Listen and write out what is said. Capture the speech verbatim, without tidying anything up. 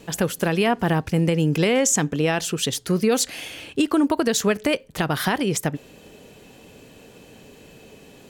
hasta Australia para aprender inglés, ampliar sus estudios y, con un poco de suerte, trabajar y establecer